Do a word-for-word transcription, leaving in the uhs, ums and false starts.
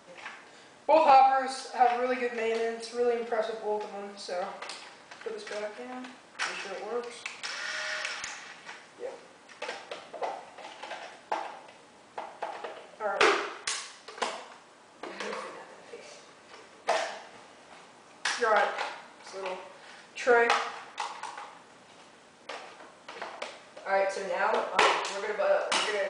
Both hoppers have really good maintenance, really impressive both of them, so put this back in, make sure it works. Yep. Alright. Alright, this little tray. Alright, so now um, we're gonna uh, we're gonna